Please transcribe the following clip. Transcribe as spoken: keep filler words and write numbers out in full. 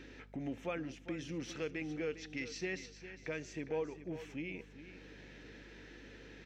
com ho fan los països rebenguts que s'és quand se vol ofrir